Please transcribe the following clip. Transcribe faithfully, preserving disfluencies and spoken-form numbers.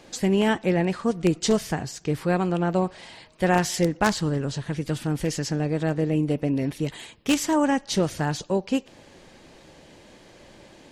Tenía el anejo de Chozas, que fue abandonado tras el paso de los ejércitos franceses en la Guerra de la Independencia. ¿Qué es ahora Chozas o qué